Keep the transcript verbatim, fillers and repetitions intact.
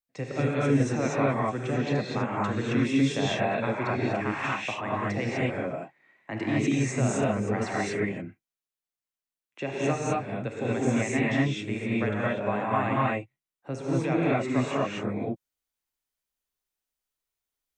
If owners of the Telegraph reject a plan to reduce the share of Abu Dhabi cash behind the takeover and ease concerns of press freedom. Jeff Zucker, the former C N N chief read by I, has ruled out restructuring all